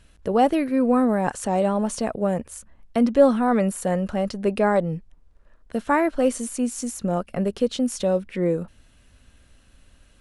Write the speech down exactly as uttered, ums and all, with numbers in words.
The weather grew warmer outside almost at once, and Bill Harmon's son planted the garden. The fireplaces ceased to smoke, and the kitchen stove drew.